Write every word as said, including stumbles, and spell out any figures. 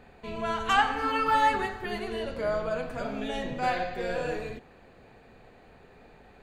Well, I'm on the way with pretty little girl, but I'm coming back good.